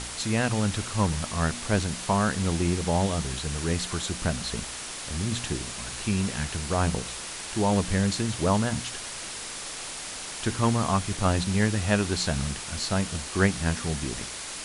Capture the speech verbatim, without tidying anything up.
Seattle and Tacoma are at present far in the lead of all others in the race for supremacy, and these two are keen, active rivals, to all appearances well matched. Tacoma occupies near the head of the sound a site of great natural beauty.